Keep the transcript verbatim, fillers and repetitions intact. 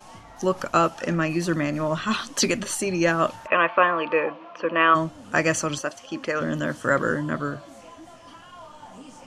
look up in my user manual how to get the C D out, and I finally did. So now I guess I'll just have to keep Taylor in there forever and never